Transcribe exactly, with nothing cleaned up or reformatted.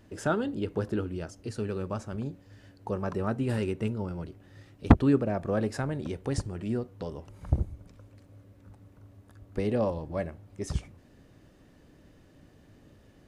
examen y después te lo olvidas. Eso es lo que me pasa a mí con matemáticas, de que tengo memoria. Estudio para aprobar el examen y después me olvido todo. Pero bueno, qué sé yo.